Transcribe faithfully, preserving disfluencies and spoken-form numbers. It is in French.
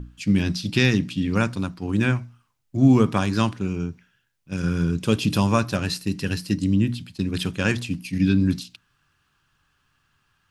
tu mets un ticket et puis voilà, tu en as pour une heure. Ou euh, par exemple, euh, euh, toi, tu t'en vas, tu es resté, t'es resté dix minutes, et puis tu as une voiture qui arrive, tu, tu lui donnes le ticket.